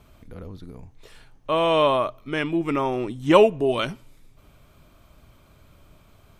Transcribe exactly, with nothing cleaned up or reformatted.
No, that was a good one. Uh, man, moving on. Yo Boy.